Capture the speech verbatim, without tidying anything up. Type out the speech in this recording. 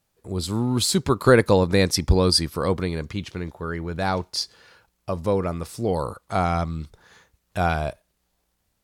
was super critical of Nancy Pelosi for opening an impeachment inquiry without a vote on the floor. Um, uh,